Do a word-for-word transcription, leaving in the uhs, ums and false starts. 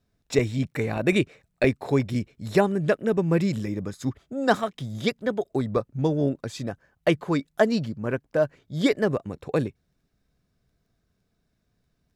ꯆꯍꯤ ꯀꯌꯥꯗꯒꯤ ꯑꯩꯈꯣꯏꯒꯤ ꯌꯥꯝꯅ ꯅꯛꯅꯕ ꯃꯔꯤ ꯂꯩꯔꯕꯁꯨ ꯅꯍꯥꯛꯀꯤ ꯌꯦꯛꯅꯕ ꯑꯣꯏꯕ ꯃꯋꯣꯡ ꯑꯁꯤꯅ ꯑꯩꯈꯣꯏ ꯑꯅꯤꯒꯤ ꯃꯔꯛꯇ ꯌꯦꯠꯅꯕ ꯑꯃ ꯊꯣꯛꯍꯜꯂꯤ꯫